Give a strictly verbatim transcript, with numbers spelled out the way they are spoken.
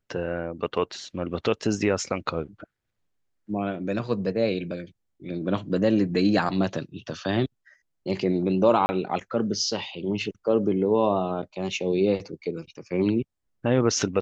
آه، بطاطس، ما البطاطس دي اصلا كارب. ما بناخد بدائل بقى، يعني بناخد بدائل للدقيق عامة، انت فاهم. لكن بندور على على الكرب الصحي، مش الكرب اللي هو كنشويات وكده، انت فاهمني. ايوه بس